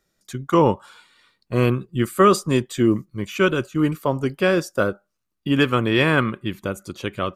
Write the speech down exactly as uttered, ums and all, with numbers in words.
to go. And you first need to make sure that you inform the guest that eleven a.m., if that's the checkout